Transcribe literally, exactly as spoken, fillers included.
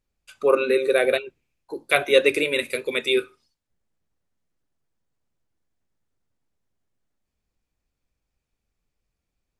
por el- la gran cu- cantidad de crímenes que han cometido.